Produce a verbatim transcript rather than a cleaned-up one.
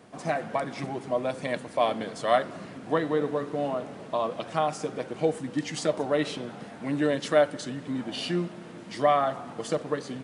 Attack body dribble with my left hand for five minutes, all right? Great way to work on uh, a concept that could hopefully get you separation when you're in traffic so you can either shoot, drive, or separate so you